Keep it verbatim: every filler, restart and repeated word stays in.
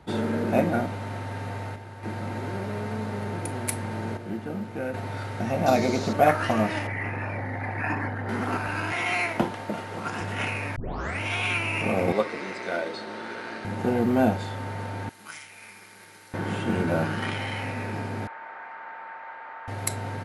Hang on. You're doing good. Now hang on, I gotta get your back closed. Oh, look at these guys. They're a mess. Sheena.